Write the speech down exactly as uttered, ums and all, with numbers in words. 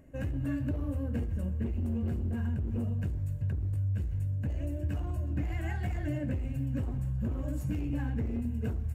Vengo, vengo, vengo, vengo,